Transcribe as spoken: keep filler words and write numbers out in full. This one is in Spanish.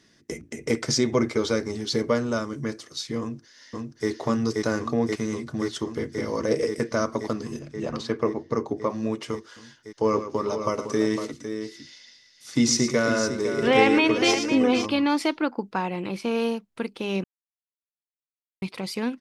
E- e- Es que sí, porque, o sea, que yo sepa, en la menstruación es cuando están como que como en su pe- peor e- etapa, cuando ya, ya no se preocu- preocupan mucho por, por la parte fí- física de, de ellos, por así Realmente no es decirlo. que no se preocuparan, ese porque menstruación